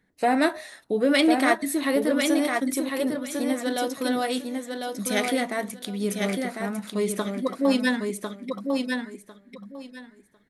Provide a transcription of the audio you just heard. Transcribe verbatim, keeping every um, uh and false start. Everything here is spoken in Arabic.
فاهمه. وبما انك فاهمه. عديتي الحاجات وبما انك المستنيات فانت عديتي الحاجات ممكن في المستنيات ناس بقى اللي فانت هو تدخل اللي ممكن هو ايه، في ناس بقى اللي هو انت تدخل اللي هو اكيد ايه، هتعدي الكبير انت اكيد برضه، هتعدي فاهمه، الكبير برضه، فيستغربوا قوي فاهمه، بقى، فيستغربوا قوي بقى، فيستغربوا قوي بقى.